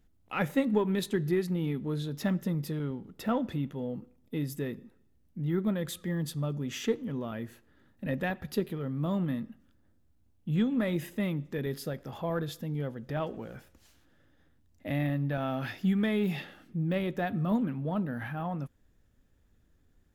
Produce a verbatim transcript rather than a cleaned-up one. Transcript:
I think what Mister Disney was attempting to tell people is that you're going to experience some ugly shit in your life, and at that particular moment, you may think that it's like the hardest thing you ever dealt with. And uh, you may, may at that moment wonder how in the